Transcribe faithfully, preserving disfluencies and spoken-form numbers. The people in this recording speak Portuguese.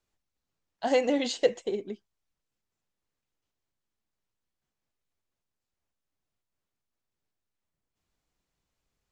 a energia dele.